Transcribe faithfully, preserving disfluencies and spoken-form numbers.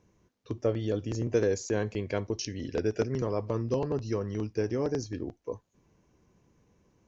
Tuttavia il disinteresse anche in campo civile determinò l'abbandono di ogni ulteriore sviluppo.